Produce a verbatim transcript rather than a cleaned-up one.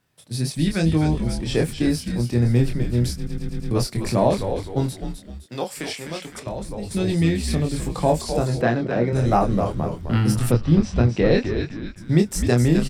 Das ist wie wenn du ins Geschäft gehst und dir eine Milch mitnimmst, du hast geklaut und noch viel schlimmer, du klaust nicht nur die Milch, sondern du verkaufst dann in deinem eigenen Laden nochmal. Also du verdienst dein Geld mit der Milch,